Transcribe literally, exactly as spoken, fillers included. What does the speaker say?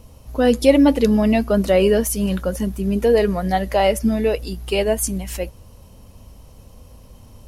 Cualquier matrimonio contraído sin el consentimiento del monarca es nulo y queda sin efecto.